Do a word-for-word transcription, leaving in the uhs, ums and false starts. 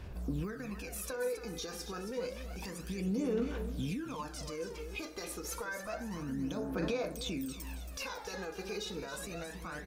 We're going to get started in just one minute, because if you're new, you know what to do. Hit that subscribe button and don't forget to tap that notification bell so you're notified